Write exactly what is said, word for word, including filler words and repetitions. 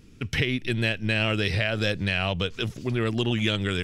participate in that now, or they have that now, but if, when they were a little younger, they